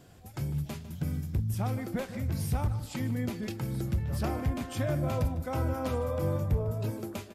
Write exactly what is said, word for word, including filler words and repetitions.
ცალი ფეხი სახლში მიმდიქს, ცალი მრჩება უკანაო